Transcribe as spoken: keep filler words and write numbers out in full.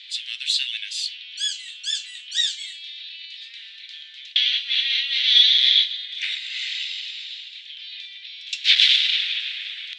Some other silliness.